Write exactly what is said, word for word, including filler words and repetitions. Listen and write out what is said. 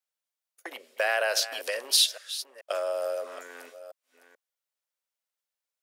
pretty badass events. Um,